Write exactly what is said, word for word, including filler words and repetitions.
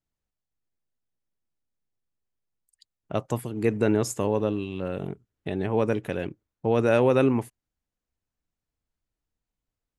اتفق جدا يا اسطى، هو ده ال يعني هو ده الكلام، هو ده هو ده المفروض.